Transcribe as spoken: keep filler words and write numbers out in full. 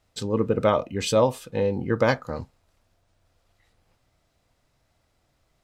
a little bit about yourself and your background.